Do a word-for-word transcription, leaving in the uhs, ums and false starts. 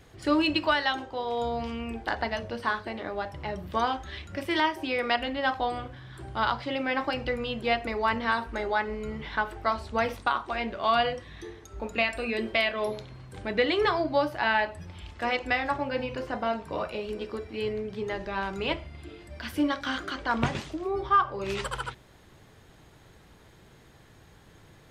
So, hindi ko alam kung tatagal to sa akin or whatever. Kasi last year, meron din akong, uh, actually, meron ako intermediate, may one half, may one half crosswise pa ako and all. Kompleto yun, pero madaling naubos at kahit meron akong ganito sa bag ko, eh, hindi ko din ginagamit. Kasi nakakatamad kumuha, oy.